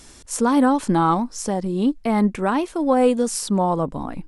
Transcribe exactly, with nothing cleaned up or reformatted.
"Slide off now," said he, "and drive away the smaller boy."